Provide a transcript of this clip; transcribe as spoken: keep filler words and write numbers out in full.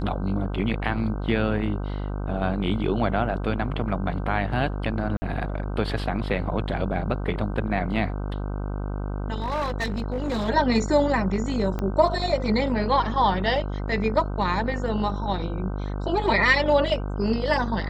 động mà kiểu như ăn chơi, ờ, nghỉ dưỡng ngoài đó là tôi nắm trong lòng bàn tay hết, cho nên là tôi sẽ sẵn sàng hỗ trợ bà bất kỳ thông tin nào nha. Đó, tại vì cũng nhớ là ngày xưa ông làm cái gì ở Phú Quốc ấy, thế nên mới gọi hỏi đấy. Tại vì gấp quá, bây giờ mà hỏi, không biết hỏi ai luôn ấy. Cứ nghĩ là hỏi